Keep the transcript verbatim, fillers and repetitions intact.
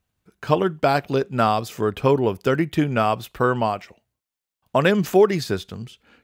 colored backlit knobs for a total of thirty-two knobs per module. On M forty systems,